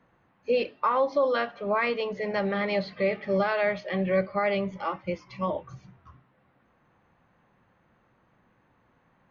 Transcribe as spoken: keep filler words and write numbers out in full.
He also left writings in the manuscript, letters and recordings of his talks.